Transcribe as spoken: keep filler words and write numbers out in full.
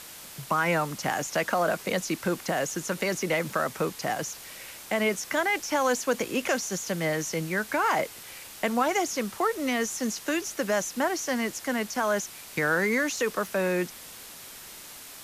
biome test. I call it a fancy poop test. It's a fancy name for a poop test. And it's going to tell us what the ecosystem is in your gut. And why that's important is since food's the best medicine, it's going to tell us, here are your superfoods.